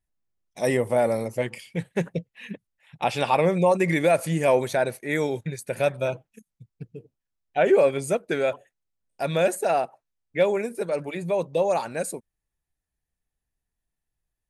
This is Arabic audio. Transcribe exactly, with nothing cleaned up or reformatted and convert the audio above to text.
ايوه فعلا انا فاكر. عشان الحرامية بنقعد نجري بقى فيها ومش عارف ايه ونستخبى. ايوه بالظبط بقى. اما لسه جو ان انت تبقى البوليس بقى وتدور على الناس.